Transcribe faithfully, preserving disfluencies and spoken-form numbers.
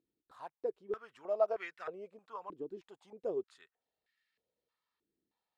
খাটটা কিভাবে জোড়া লাগাবে তা নিয়ে কিন্তু আমার যথেষ্ট চিন্তা হচ্ছে।